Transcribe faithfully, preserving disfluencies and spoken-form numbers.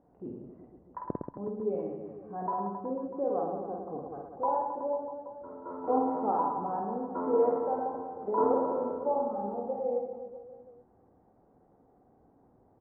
Sí. Muy bien. Hanon quince, vamos a contar cuatro. Con Fa, mano izquierda, dedo cinco, mano derecha.